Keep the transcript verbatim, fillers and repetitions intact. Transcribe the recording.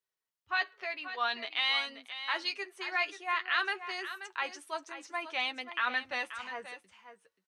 Pod thirty-one, and as you can see right here, Amethyst, I just logged into my game, and Amethyst has